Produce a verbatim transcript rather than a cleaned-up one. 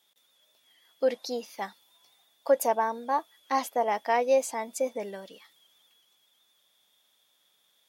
Urquiza, Cochabamba hasta la calle Sánchez de Loria.